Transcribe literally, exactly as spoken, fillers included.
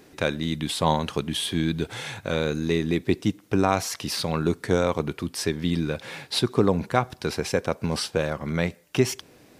Italie, du centre, du sud, euh, les, les petites places qui sont le cœur de toutes ces villes. Ce que l'on capte, c'est cette atmosphère. Mais qu'est-ce